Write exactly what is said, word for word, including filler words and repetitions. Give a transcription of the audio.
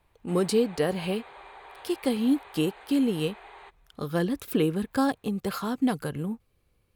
مجھے ڈر ہے کہ کہیں کیک کے لیے غلط فلیور کا انتخاب نہ کر لوں۔